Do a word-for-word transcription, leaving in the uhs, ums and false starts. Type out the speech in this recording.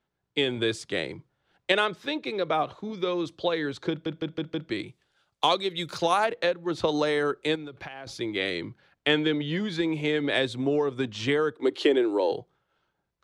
in this game. And I'm thinking about who those players could be. I'll give you Clyde Edwards-Helaire in the passing game and them using him as more of the Jerick McKinnon role.